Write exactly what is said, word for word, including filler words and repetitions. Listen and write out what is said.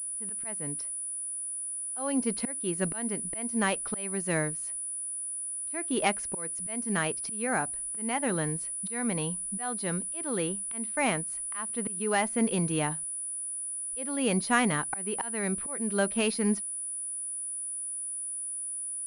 to the present. Owing to Turkey's abundant bentonite clay reserves, Turkey exports bentonite to Europe, the Netherlands, Germany, Belgium, Italy, and France, after the U S and India. Italy and China are the other important locations